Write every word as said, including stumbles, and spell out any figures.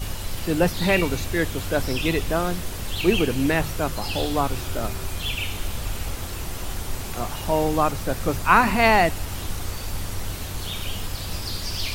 said, let's handle the spiritual stuff and get it done, we would have messed up a whole lot of stuff. A whole lot of stuff. Because I had